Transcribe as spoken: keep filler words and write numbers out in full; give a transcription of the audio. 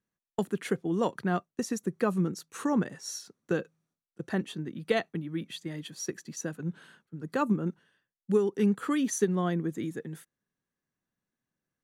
of the triple lock. Now, this is the government's promise that the pension that you get when you reach the age of sixty-seven from the government will increase in line with either inflation